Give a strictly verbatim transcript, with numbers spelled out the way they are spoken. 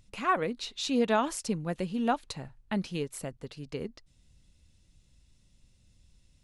carriage she had asked him whether he loved her, and he had said that he did.